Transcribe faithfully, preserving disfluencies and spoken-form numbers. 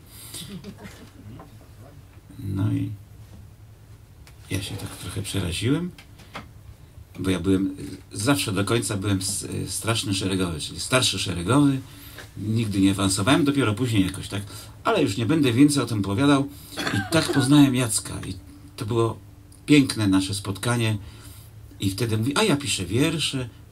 No i ja się tak trochę przeraziłem, bo ja byłem, zawsze do końca byłem straszny szeregowy, czyli starszy szeregowy, nigdy nie awansowałem, dopiero później jakoś tak, ale już nie będę więcej o tym opowiadał. I tak poznałem Jacka i to było piękne nasze spotkanie i wtedy mówi, a ja piszę wiersze,